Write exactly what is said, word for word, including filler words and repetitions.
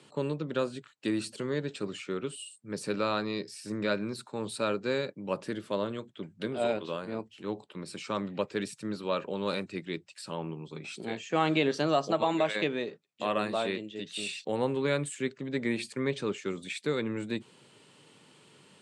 Bu konuda da birazcık geliştirmeye de çalışıyoruz. Mesela, hani, sizin geldiğiniz konserde bateri falan yoktu, değil mi Evet, Zonguldak'a? Aynen. yoktu. Yoktu. Mesela şu an bir bateristimiz var. Onu entegre ettik sound'umuza işte. Yani şu an gelirseniz aslında Ona bambaşka göre bir aranje live ettik. dinleyeceksiniz. Ondan dolayı, hani, sürekli bir de geliştirmeye çalışıyoruz işte. Önümüzdeki